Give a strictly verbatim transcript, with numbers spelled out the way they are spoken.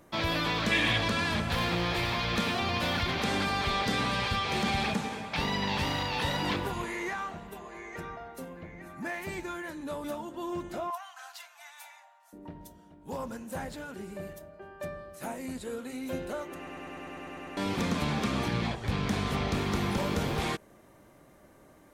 我们在这里，在这里等。